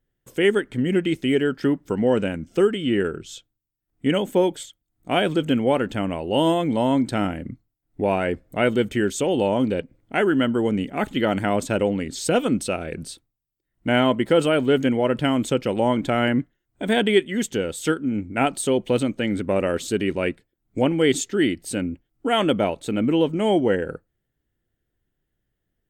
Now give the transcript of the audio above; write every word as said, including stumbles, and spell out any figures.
Favorite community theater troupe for more than thirty years. You know, folks, I've lived in Watertown a long, long time. Why, I've lived here so long that I remember when the Octagon House had only seven sides. Now, because I've lived in Watertown such a long time, I've had to get used to certain not-so-pleasant things about our city, like one-way streets and roundabouts in the middle of nowhere.